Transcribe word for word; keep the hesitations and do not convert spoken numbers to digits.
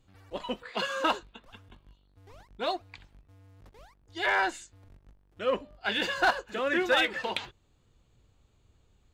Oh. No! Yes! No! I just... Johnny, take... Michael!